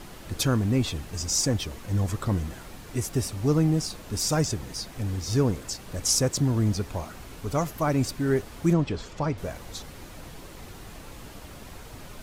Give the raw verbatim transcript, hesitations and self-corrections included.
Determination is essential in overcoming them. It's this willingness, decisiveness, and resilience that sets Marines apart. With our fighting spirit, we don't just fight battles,